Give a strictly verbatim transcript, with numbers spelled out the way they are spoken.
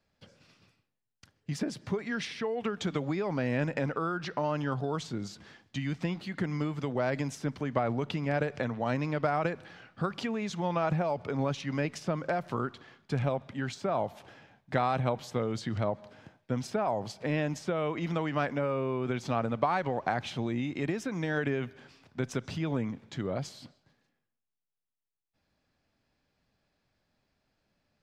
He says, put your shoulder to the wheel, man, and urge on your horses. Do you think you can move the wagon simply by looking at it and whining about it? Hercules will not help unless you make some effort to help yourself. God helps those who help themselves. And so even though we might know that it's not in the Bible, actually, it is a narrative that's appealing to us.